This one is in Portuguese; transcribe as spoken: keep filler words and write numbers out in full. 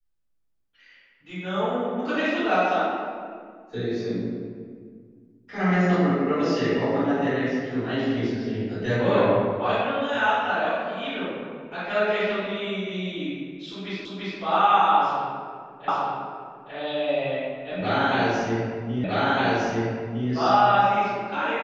de não, nunca ter estudado, sabe? Sei, sei. Cara, mas não, pra, pra você, qual foi a matéria que você achou mais difícil, assim, até Pô, agora? álgebra linear, cara, é horrível. Aquela questão de, de sub, subespaço, é, é muito difícil. Base, e base, isso. Base, isso. Cara,